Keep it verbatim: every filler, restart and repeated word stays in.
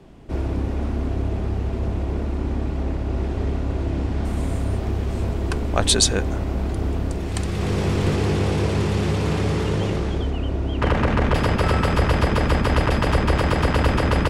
Watch this hit.